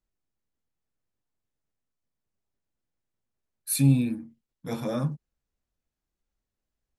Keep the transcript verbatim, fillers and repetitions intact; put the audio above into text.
Sim. Aham.